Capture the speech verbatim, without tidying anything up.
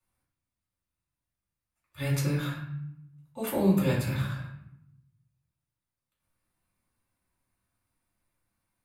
Prettig of onprettig?